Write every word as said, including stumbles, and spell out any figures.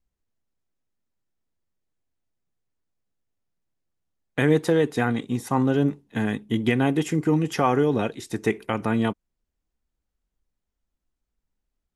Evet, evet, yani insanların e, genelde çünkü onu çağırıyorlar işte tekrardan